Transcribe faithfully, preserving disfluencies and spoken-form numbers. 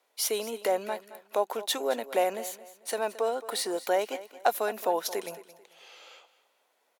Scene i Danmark, hvor kulturerne blandes, så man både kunne sidde og drikke og få en forestilling.